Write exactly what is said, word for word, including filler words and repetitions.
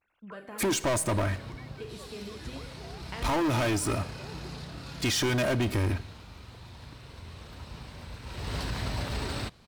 Viel Spaß dabei. Paul Heise, die schöne Abigail.